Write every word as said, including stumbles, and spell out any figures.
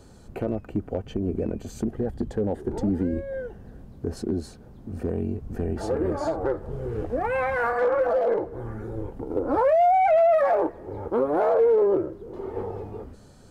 cannot keep watching again. I just simply have to turn off the T V. This is very, very serious.